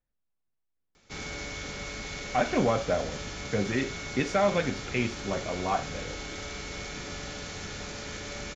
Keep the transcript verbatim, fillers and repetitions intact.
I should watch that one because it it sounds like it's paced like a lot better.